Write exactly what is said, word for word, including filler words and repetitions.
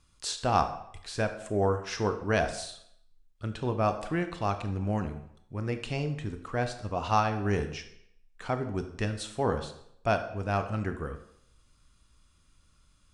stop except for short rests until about three o'clock in the morning, when they came to the crest of a high ridge covered with dense forest but without undergrowth.